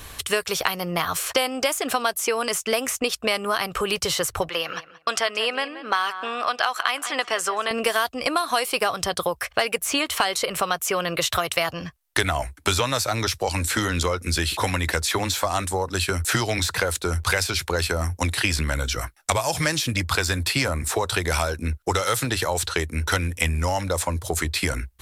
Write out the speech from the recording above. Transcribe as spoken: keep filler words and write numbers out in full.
wirklich einen Nerv. Denn Desinformation ist längst nicht mehr nur ein politisches Problem. Unternehmen, Marken und auch einzelne Personen geraten immer häufiger unter Druck, weil gezielt falsche Informationen gestreut werden. Genau. Besonders angesprochen fühlen sollten sich Kommunikationsverantwortliche, Führungskräfte, Pressesprecher und Krisenmanager. Aber auch Menschen, die präsentieren, Vorträge halten oder öffentlich auftreten, können enorm davon profitieren.